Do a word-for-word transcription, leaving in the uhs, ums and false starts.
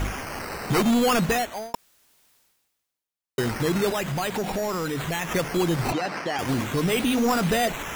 Maybe you want to bet on... Maybe you like Michael Carter in his matchup for the Jets that week. Or maybe you want to bet